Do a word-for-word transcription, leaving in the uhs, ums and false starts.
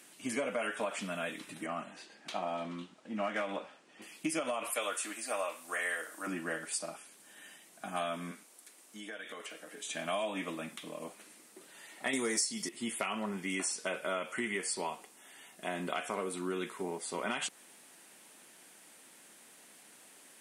he's got a better collection than I do, to be honest. Um, you know, I got a lot, he's got a lot of filler too. He's got a lot of rare, really rare stuff. Um, you got to go check out his channel. I'll leave a link below. Anyways, he he found one of these at a previous swap, and I thought it was really cool. So, and actually.